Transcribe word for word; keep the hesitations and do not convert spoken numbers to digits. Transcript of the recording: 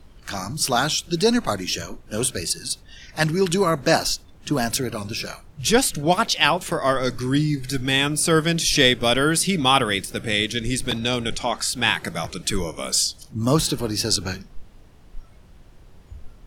com slash The Dinner Party Show, no spaces, and we'll do our best to answer it on the show. Just watch out for our aggrieved manservant, Shea Butters. He moderates the page, and he's been known to talk smack about the two of us. Most of what he says about